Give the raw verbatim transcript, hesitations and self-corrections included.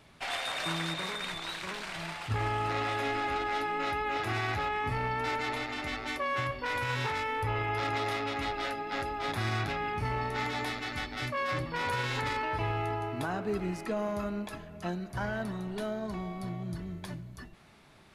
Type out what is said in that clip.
My baby's gone and I'm alone.